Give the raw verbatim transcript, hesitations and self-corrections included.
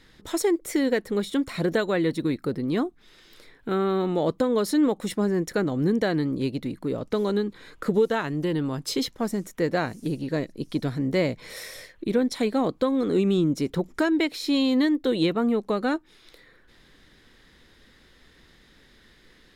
퍼센트 같은 것이 좀 다르다고 알려지고 있거든요. 어, 뭐 어떤 것은 뭐 구십 퍼센트가 넘는다는 얘기도 있고요. 어떤 거는 그보다 안 되는 뭐 칠십 퍼센트대다 얘기가 있기도 한데 이런 차이가 어떤 의미인지 독감 백신은 또 예방 효과가